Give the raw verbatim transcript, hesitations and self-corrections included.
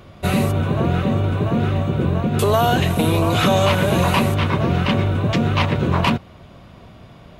Flying high.